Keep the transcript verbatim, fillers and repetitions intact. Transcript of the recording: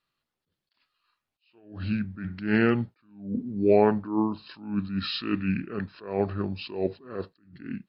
So he began to wander through the city and found himself at the gate.